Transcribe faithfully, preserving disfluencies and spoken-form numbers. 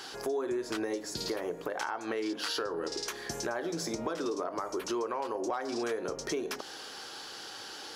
for this next gameplay. I made sure of it. Now as you can see, Buddy looks like Michael Jordan. I don't know why he wearing a pink